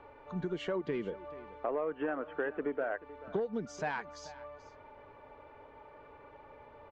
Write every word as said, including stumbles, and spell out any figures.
Welcome to the show, David. Hello, Jim. It's great to be back. Goldman Sachs